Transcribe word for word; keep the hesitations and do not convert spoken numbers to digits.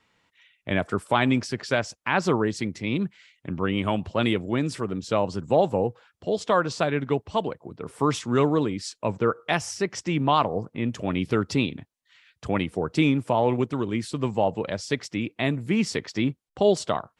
And after finding success as a racing team and bringing home plenty of wins for themselves at Volvo, Polestar decided to go public with their first real release of their S sixty model in twenty thirteen. twenty fourteen followed with the release of the Volvo S sixty and V sixty Polestar.